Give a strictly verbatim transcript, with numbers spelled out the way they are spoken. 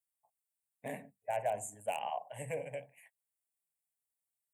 假想洗澡。